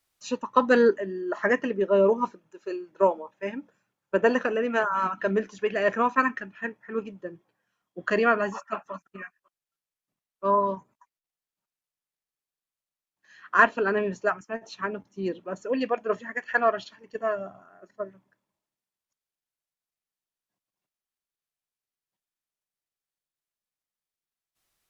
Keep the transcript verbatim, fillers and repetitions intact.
مش هتقبل الحاجات اللي بيغيروها في الد- في الدراما، فاهم؟ فده اللي خلاني ما كملتش بقية، لكن هو فعلا كان حلو حلو جدا. وكريم عبد العزيز كان فظيع. اه، عارفه الانمي بس لا ما سمعتش عنه كتير، بس قول لي برضه لو في حاجات حلوه رشح لي كده اتفرج.